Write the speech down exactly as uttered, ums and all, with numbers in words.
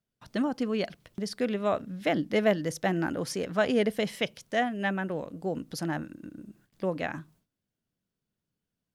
Den var till vår hjälp. Det skulle vara väldigt, väldigt spännande att se vad är det för effekter när man då går på sådana här låga